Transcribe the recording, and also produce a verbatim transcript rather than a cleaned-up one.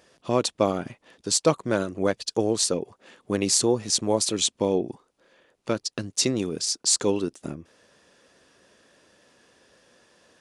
Hard by, the stockman wept also when he saw his master's bow, but Antinous scolded them.